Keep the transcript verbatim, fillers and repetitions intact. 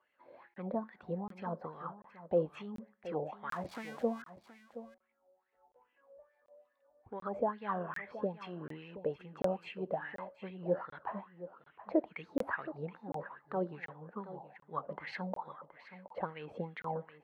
文章的题目叫做《北京九华山庄》。我和小燕儿现居于北京郊区的温榆河畔，这里的一草一木都已融入我们的生活，成为心中